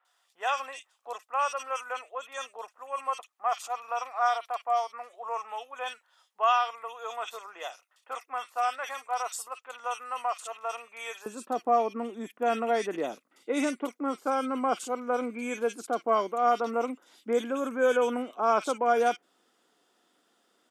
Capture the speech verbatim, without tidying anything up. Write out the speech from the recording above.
Ýagny guruply adamlar bilen o diýen guruply bolmadyk maskarlaryň ara tapawynyň ululmagy bilen baglygy öňe sürilýär. Türkmenistanda hem garaşsyzlyk gillerini maskarlaryň giýirdiği tapawynyň üstlerini gaýdylýar. Eýhen Türkmenistanda maskarlaryň giýirdiği tapawyda adamlaryň belli bir böleginiň asa baýap